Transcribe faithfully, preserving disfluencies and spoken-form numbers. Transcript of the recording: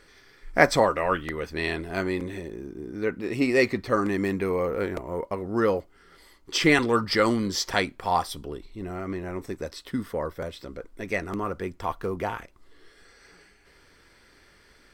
That's hard to argue with, man. I mean, he they could turn him into a you know a, a real Chandler Jones type, possibly. You know, I mean, I don't think that's too far-fetched. But again, I'm not a big Taco guy.